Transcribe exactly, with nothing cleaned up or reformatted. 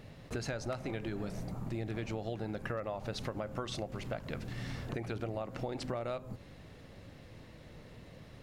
This has nothing to do with the individual holding the current office from my personal perspective. I think there's been a lot of points brought up.